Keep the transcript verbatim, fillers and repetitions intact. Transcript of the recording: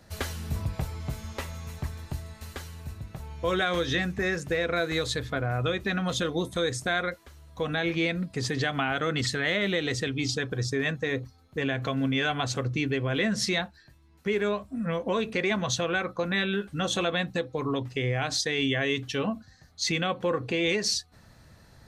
Hola oyentes de Radio Sefarad. Hoy tenemos el gusto de estar con alguien que se llama Aaron Israel. Él es el vicepresidente de la Comunidad Masortí de Valencia, pero hoy queríamos hablar con él no solamente por lo que hace y ha hecho, sino porque es